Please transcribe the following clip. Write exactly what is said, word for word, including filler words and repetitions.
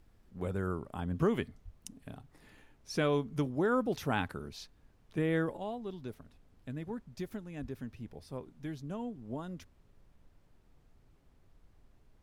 whether I'm improving. Yeah. So the wearable trackers, they're all a little different, and they work differently on different people. So there's no one